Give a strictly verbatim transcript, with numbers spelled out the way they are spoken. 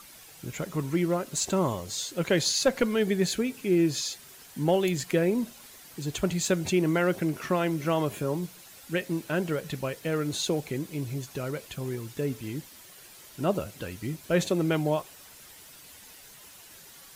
The track called Rewrite the Stars. Okay, second movie this week is Molly's Game. It's a twenty seventeen American crime drama film written and directed by Aaron Sorkin in his directorial debut. Another debut, based on the memoir